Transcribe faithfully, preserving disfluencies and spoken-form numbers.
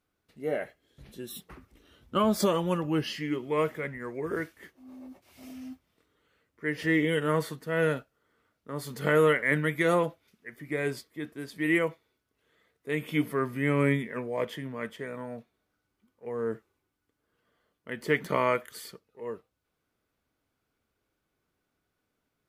yeah, just, also I want to wish you luck on your work. Appreciate you, and also Tyler, and also Tyler and Miguel, if you guys get this video, thank you for viewing and watching my channel, or my TikToks, or